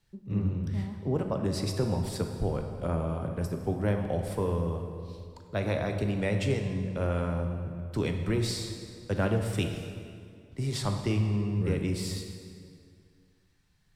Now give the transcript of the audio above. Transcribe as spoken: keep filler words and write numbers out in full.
Mm. Yeah. What about the system of support? Uh, does the program offer, like I, I can imagine, uh, to embrace another faith? This is something right. that is